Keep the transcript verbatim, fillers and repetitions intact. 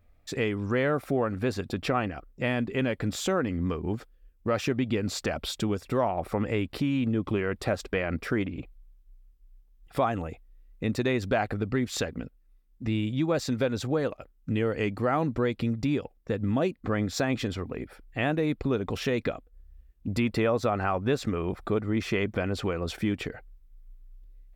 a rare foreign visit to China, and in a concerning move, Russia begins steps to withdraw from a key nuclear test ban treaty. Finally, in today's Back of the Brief segment, the U S and Venezuela near a groundbreaking deal that might bring sanctions relief and a political shakeup. Details on how this move could reshape Venezuela's future.